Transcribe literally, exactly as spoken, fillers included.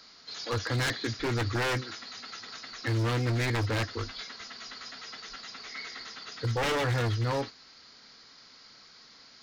or connected to the grid and run the meter backwards. The boiler has no